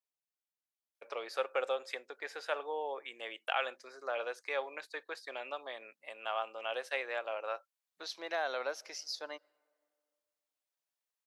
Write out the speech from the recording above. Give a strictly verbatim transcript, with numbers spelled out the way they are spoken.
retrovisor, perdón, siento que eso es algo inevitable, entonces la verdad es que aún no estoy cuestionándome en, en abandonar esa idea, la verdad. Pues mira, la verdad es que sí suena